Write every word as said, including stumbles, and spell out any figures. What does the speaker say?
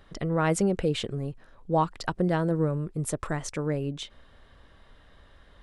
and rising impatiently, walked up and down the room in suppressed rage.